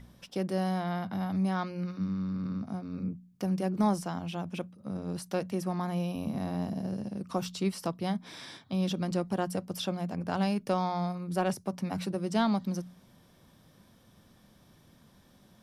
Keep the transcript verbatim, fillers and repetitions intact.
Kiedy miałam tę diagnozę, że, że z tej złamanej kości w stopie i że będzie operacja potrzebna i tak dalej, to zaraz po tym, jak się dowiedziałam o tym,